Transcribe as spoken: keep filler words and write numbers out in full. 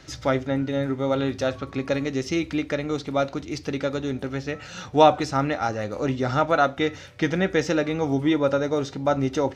इस five ninety nine रुपये वाले रिचार्ज पर क्लिक करेंगे। जैसे ही क्लिक करेंगे उसके बाद कुछ इस तरीका का जो इंटरफेस है वो आपके सामने आ जाएगा और यहाँ पर आपके कितने पैसे लगेंगे वो भी ये बता देगा और उसके बाद नीचे